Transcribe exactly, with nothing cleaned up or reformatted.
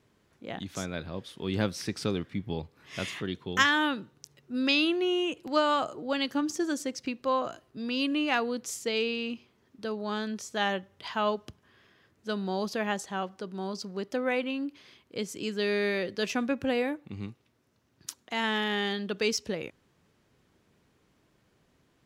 Yeah. You find that helps? Well, you have six other people. That's pretty cool. Um, mainly, well, when it comes to the six people, mainly I would say the ones that help the most or has helped the most with the writing is either the trumpet player mm-hmm. and the bass player.